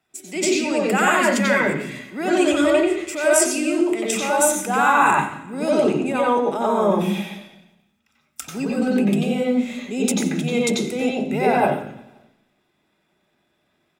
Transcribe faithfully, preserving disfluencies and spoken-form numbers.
This is you and God's journey. Really, honey, trust you and trust God. Really, you know, um, we really begin, need to begin to think better.